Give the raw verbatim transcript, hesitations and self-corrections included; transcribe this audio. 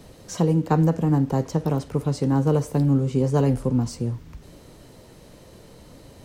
Excel·lent camp d'aprenentatge per als professionals de les tecnologies de la informació.